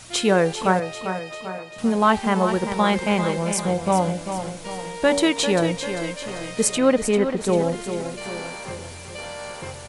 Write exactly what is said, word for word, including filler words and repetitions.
Chio cried, kicking the light hammer with a pliant handle on a small gong. Bertuccio. The steward appeared at the door.